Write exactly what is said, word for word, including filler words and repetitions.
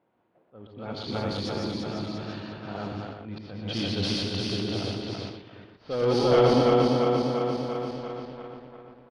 Those last nights, um, Jesus. So, um,